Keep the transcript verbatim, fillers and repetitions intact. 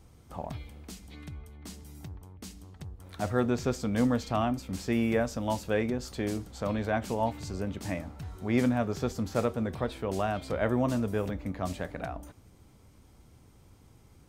car. I've heard this system numerous times from C E S in Las Vegas to Sony's actual offices in Japan. We even have the system set up in the Crutchfield lab so everyone in the building can come check it out.